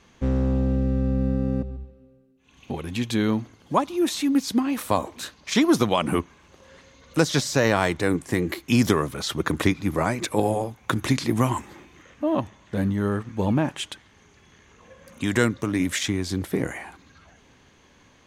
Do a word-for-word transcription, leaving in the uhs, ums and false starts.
What did you do? Why do you assume it's my fault? She was the one who... Let's just say I don't think either of us were completely right or completely wrong. Oh, then you're well matched. You don't believe she is inferior?